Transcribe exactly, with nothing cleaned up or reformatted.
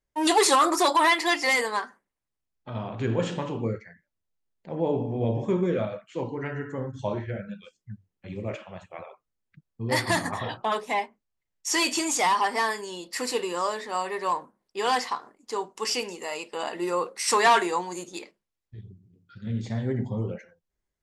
你不喜欢坐过山车之类的吗？啊，对，我喜欢坐过山车，但我我不会为了坐过山车专门跑一圈那个嗯游乐场乱七八糟的，我觉得很麻烦。OK，所以听起来好像你出去旅游的时候，这种游乐场就不是你的一个旅游首要旅游目的地。嗯，可能以前有女朋友的时候。